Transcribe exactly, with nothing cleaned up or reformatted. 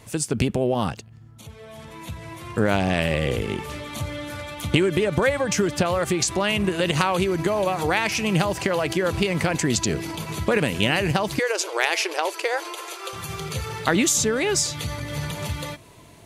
if it's the people want. Right. He would be a braver truth teller if he explained that how he would go about rationing healthcare like European countries do. Wait a minute, United Healthcare doesn't ration healthcare? Are you serious?